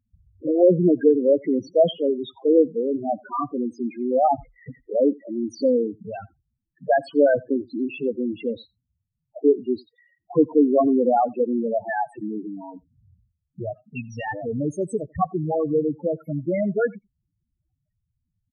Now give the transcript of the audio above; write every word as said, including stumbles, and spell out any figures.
It wasn't a good look, and especially it was cold. They didn't have confidence in Drew Lock, right? I mean, so yeah, that's where I think you should have been just quit, just quickly running it out, getting rid of half, and moving on. Yeah, exactly. Let's get a couple more really quick from Dan.